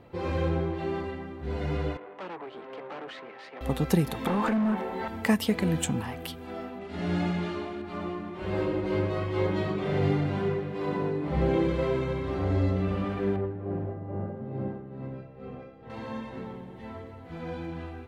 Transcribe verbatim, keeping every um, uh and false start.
Παραγωγή και παρουσίαση από το τρίτο πρόγραμμα Κάτια Καλετσονάκη.